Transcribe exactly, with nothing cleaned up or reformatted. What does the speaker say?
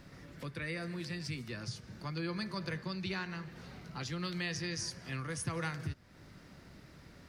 Otra idea muy sencillas. Cuando yo me encontré con Diana hace unos meses en un restaurante,